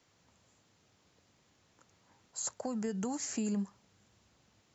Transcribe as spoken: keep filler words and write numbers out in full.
скуби ду фильм